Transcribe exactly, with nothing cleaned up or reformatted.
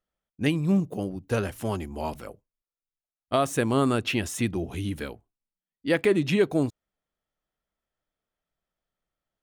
nenhum com o telefone móvel. A semana tinha sido horrível. E aquele dia com